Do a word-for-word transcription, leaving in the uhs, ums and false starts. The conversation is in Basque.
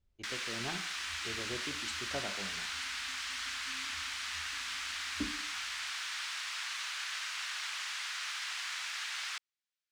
Litekeena edo beti piztuta dagoena.